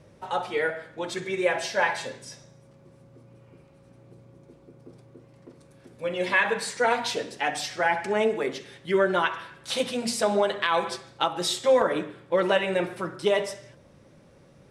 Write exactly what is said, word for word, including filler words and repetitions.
up here, which would be the abstractions. When you have abstractions, abstract language, you are not kicking someone out of the story or letting them forget